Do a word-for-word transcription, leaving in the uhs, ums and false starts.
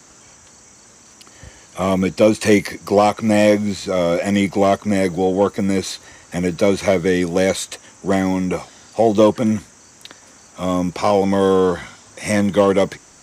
Um, it does take Glock mags. Uh, any Glock mag will work in this, and it does have a last round hold open. Um, polymer handguard up